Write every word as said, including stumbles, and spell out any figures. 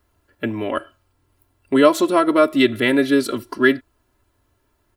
and more. We also talk about the advantages of grid